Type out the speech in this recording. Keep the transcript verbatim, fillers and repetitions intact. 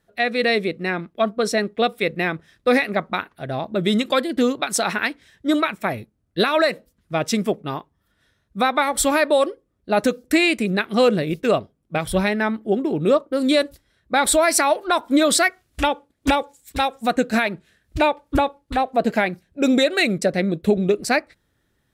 Everyday Việt Nam, one percent Club Việt Nam. Tôi hẹn gặp bạn ở đó. Bởi vì những có những thứ bạn sợ hãi, nhưng bạn phải lao lên và chinh phục nó. Và bài học số hai mươi bốn là thực thi thì nặng hơn là ý tưởng. Bài học số hai mươi lăm, uống đủ nước, đương nhiên. Bài học số hai mươi sáu, đọc nhiều sách. Đọc, đọc, đọc và thực hành. Đọc, đọc, đọc và thực hành. Đừng biến mình trở thành một thùng đựng sách.